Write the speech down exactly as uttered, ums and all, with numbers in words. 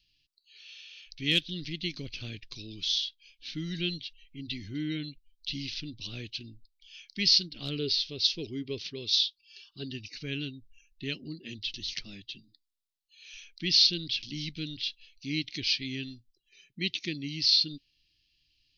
werden wie die Gottheit groß, fühlend in die Höhen, Tiefen, Breiten, wissend alles, was vorüberfloss an den Quellen der Unendlichkeiten. Wissend, liebend geht geschehen, mitgenießend